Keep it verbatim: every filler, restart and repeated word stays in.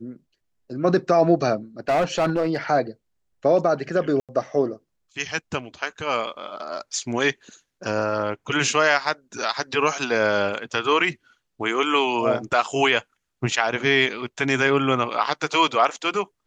الماضي بتاعه مبهم، ما تعرفش عنه اي حاجه، فهو بعد كده بيوضحه لك. في حتة مضحكة، آه، اسمه ايه، آه كل شوية حد حد يروح لإتادوري ويقول له اه. انت اخويا، مش عارف ايه، والتاني ده يقول له انا حتى تودو، عارف تودو؟